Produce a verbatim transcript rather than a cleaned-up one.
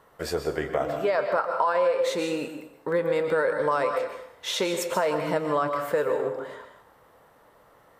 This is the big bad. Yeah, but I actually remember it like she's playing him like a fiddle.